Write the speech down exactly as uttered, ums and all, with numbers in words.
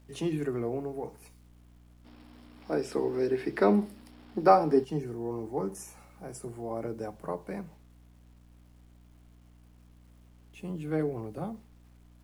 cinci virgulă unu volți. Hai să o verificăm. Da, de cinci virgulă unu volți. Hai să vă arăt de aproape. cinci V unu, da?